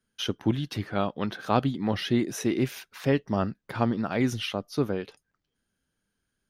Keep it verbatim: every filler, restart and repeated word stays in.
Politiker und Rabbi Moshe Se'ev Feldman kam in Eisenstadt zur Welt.